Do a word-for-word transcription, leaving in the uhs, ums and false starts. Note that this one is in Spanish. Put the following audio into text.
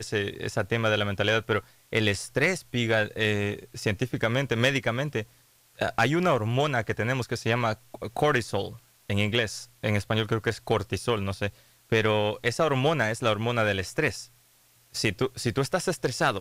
ese, ese tema de la mentalidad, pero el estrés, Piga, eh, científicamente, médicamente, eh, hay una hormona que tenemos que se llama cortisol, en inglés, en español creo que es cortisol, no sé, pero esa hormona es la hormona del estrés. Si tú, si tú estás estresado